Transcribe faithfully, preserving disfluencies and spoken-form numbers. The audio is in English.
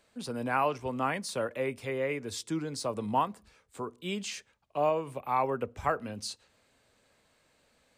And the Knowledgeable Ninths are A K A the students of the month for each of our departments.